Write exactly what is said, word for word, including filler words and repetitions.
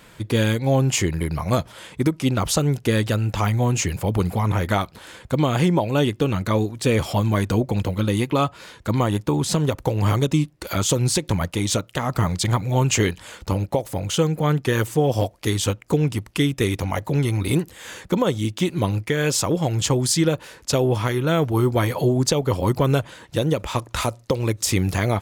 嘅安全聯盟啦，亦都建立新嘅印太安全夥伴關係噶。咁啊，希望咧亦都能夠即係捍衛到共同嘅利益啦。咁啊，亦都深入共享一啲誒信息同埋技術，加強整合安全同國防相關嘅科學技術、工業基地同埋供應鏈。咁啊，而結盟嘅首項措施咧，就係咧會為澳洲嘅海軍咧引入核核動力潛艇啊，